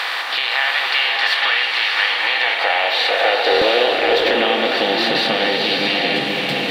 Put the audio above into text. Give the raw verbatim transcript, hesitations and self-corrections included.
He had indeed displayed these magnetic graphs at the Royal Astronomical Society meeting.